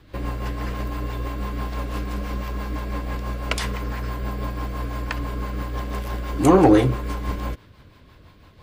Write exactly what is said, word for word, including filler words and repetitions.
Normally,